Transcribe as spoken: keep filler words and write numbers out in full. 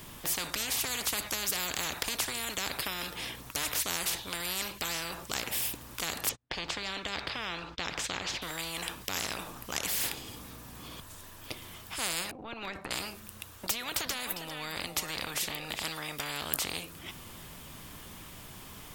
So be sure to check those out at patreon.com backslash marine bio life. That's patreon.com backslash marine bio life. Hey, one more thing. Do you want to dive more into the ocean and marine biology?